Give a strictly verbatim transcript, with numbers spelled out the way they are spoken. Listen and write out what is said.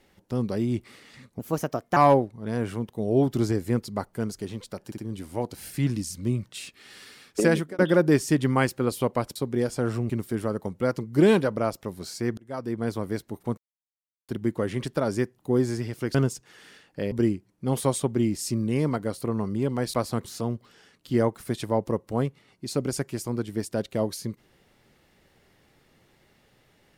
voltando aí com força total, né, junto com outros eventos bacanas que a gente está tendo de volta, felizmente. Sérgio, eu quero agradecer demais pela sua participação sobre essa junta aqui no Feijoada Completa. Um grande abraço para você. Obrigado aí mais uma vez por contribuir com a gente e trazer coisas e reflexões é, sobre, não só sobre cinema, gastronomia, mas sobre a ação que é o que o festival propõe e sobre essa questão da diversidade, que é algo simples.